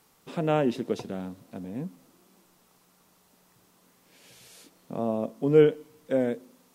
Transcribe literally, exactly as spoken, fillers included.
하나이실 것이라. 아멘. 어, 오늘 에,